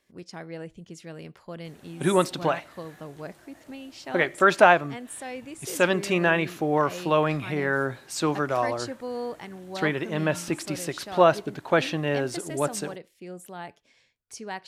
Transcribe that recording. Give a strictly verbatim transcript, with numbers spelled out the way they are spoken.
which I really think is really important, is but who wants to what play? I call the work with me shot. Okay, first I have them. And so this is seventeen ninety-four really flowing hair silver dollar. And it's rated M S sixty-six sort of plus, but the question is, what's it? What it feels like to actually